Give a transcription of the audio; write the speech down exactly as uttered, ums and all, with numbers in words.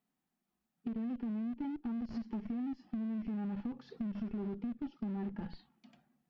Irónicamente, ambas estaciones no mencionan a Fox en sus logotipos o marcas.